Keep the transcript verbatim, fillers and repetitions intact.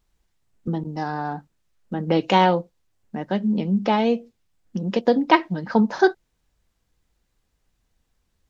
mình ờ, mình đề cao, và có những cái những cái tính cách mình không thích.